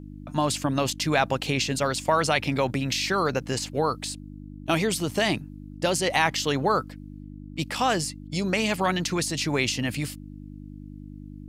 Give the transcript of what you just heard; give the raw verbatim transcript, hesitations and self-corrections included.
most from those two applications are, as far as I can go, being sure that this works. Now, here's the thing. Does it actually work? Because you may have run into a situation if you